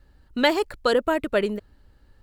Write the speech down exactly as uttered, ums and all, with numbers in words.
మెహక్ పొరపాటు పడింది.